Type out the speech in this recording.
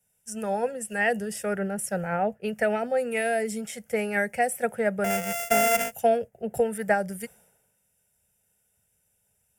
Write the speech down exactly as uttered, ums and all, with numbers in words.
os nomes, né, do choro nacional. Então, amanhã a gente tem a Orquestra Cuiabana de Fundo com o convidado Vitor